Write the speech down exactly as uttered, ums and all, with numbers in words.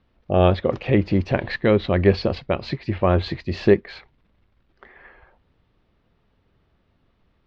Uh, it's got a K T tax code, so I guess that's about sixty-five, sixty-six.